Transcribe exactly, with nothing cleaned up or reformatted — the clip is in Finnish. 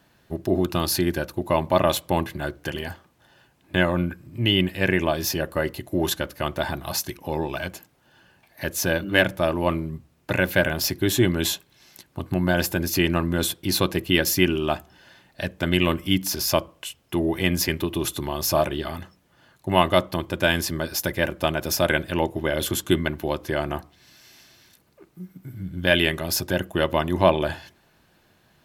kun puhutaan siitä, että kuka on paras Bond-näyttelijä, ne on niin erilaisia kaikki kuusi, jotka on tähän asti olleet. Että se vertailu on preferenssikysymys, mutta mun mielestäni siinä on myös iso tekijä sillä, että milloin itse sattuu ensin tutustumaan sarjaan. Kun mä oon katsonut tätä ensimmäistä kertaa näitä sarjan elokuvia joskus kymmenvuotiaana veljen kanssa, terkkuja vaan Juhalle,